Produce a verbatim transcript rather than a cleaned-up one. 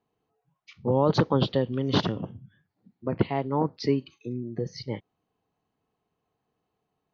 was also considered minister, but had no seat in the Senate.